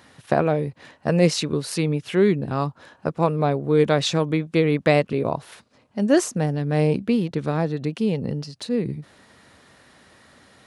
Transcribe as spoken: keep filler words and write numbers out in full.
fellow, unless you will see me through now, upon my word I shall be very badly off. And this manner may be divided again into two.